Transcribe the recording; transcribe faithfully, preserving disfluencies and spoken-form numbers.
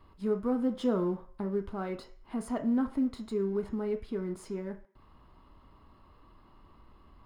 "Your brother Joe," I replied, "has had nothing to do with my appearance here."